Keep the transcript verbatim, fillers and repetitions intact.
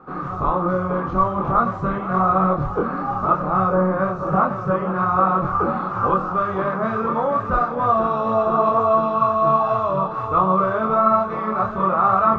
صاحب شوشت زینب مظهر عزت زینب اسوه حلم و تقوا دار بقیت العرب